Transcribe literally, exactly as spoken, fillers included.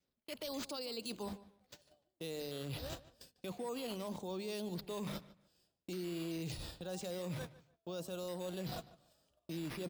¿Qué te gustó hoy del equipo? Eh, que jugó bien, ¿no? Jugó bien, gustó. Y gracias a Dios pude hacer dos goles. Y siempre